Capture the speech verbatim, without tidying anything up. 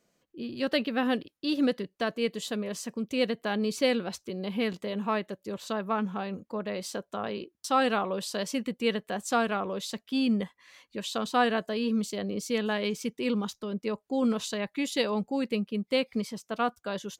jotenkin vähän ihmetyttää tietyssä mielessä, kun tiedetään niin selvästi ne helteen haitat jossain vanhainkodeissa tai sairaaloissa, ja silti tiedetään, että sairaaloissakin, jossa on sairaita ihmisiä, niin siellä ei sit ilmastointi ole kunnossa, ja kyse on kuitenkin teknisestä ratkaisusta,